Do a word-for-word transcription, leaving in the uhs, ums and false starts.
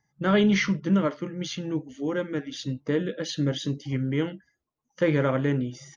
neɣ ayen icudden ɣer tulmisin n ugbur ama d isental, asemres n tgemmi tagraɣlanit.